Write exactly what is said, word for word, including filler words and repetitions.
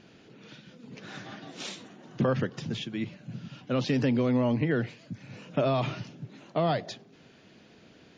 Perfect. This should be, I don't see anything going wrong here. Uh, all right.